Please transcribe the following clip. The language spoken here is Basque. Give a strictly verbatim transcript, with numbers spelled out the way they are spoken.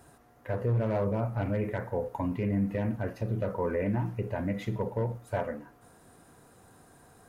Katedral hau da Amerikako kontinentean altxatutako lehena eta Mexikoko zaharrena.